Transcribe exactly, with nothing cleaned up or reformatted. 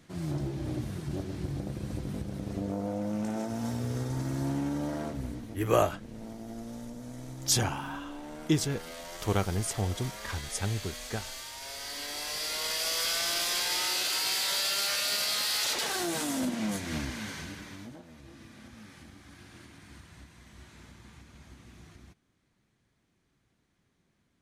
이봐. 자, 이제 돌아가는 상황 좀 감상해볼까?